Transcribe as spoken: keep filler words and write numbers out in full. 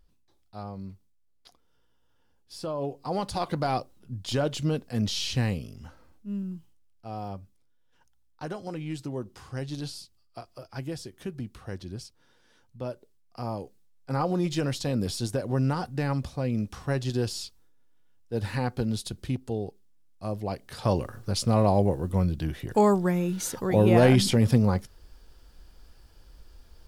Um, so I want to talk about judgment and shame. Mm. Uh, I don't want to use the word prejudice. Uh, I guess it could be prejudice, but, uh, and I want you to understand this, is that we're not downplaying prejudice that happens to people of like color. That's not at all what we're going to do here. Or race. Or, or yeah. race or anything like that.